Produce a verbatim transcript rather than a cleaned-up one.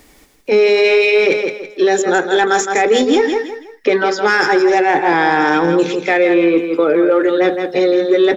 Eh, las, la mascarilla, que nos va a ayudar a, a unificar el color en la, el, la